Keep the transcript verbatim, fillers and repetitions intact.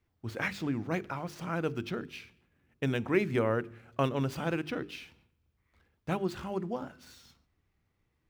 was actually right outside of the church, in the graveyard on, on the side of the church. That was how it was.